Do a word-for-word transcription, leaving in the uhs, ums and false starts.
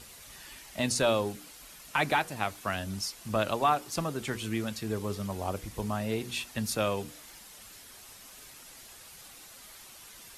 And so I got to have friends, but a lot, some of the churches we went to, there wasn't a lot of people my age. And so